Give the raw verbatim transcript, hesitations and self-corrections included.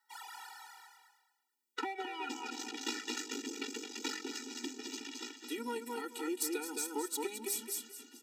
Do you like arcade-style sports games?